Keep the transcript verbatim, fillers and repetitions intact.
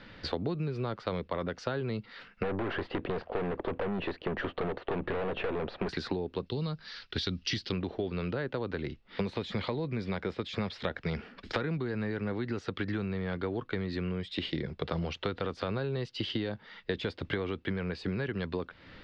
Свободный знак, самый парадоксальный, в наибольшей степени склонный к платоническим чувствам вот в том первоначальном смысле слова Платона, то есть в чистом духовном, да, это Водолей. Он достаточно холодный знак, достаточно абстрактный. Вторым бы я, наверное, выделил с определенными оговорками земную стихию, потому что это рациональная стихия. Я часто привожу пример на семинаре, у меня была